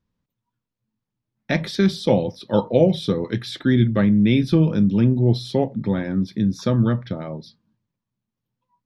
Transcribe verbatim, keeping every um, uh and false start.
Excess salts are also excreted by nasal and lingual salt glands in some reptiles.